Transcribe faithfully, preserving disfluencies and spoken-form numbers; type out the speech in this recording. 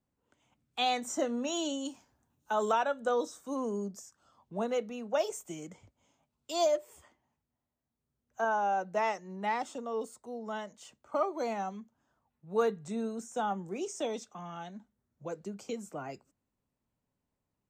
And to me, a lot of those foods wouldn't be wasted if uh, that National School Lunch Program would do some research on what do kids like.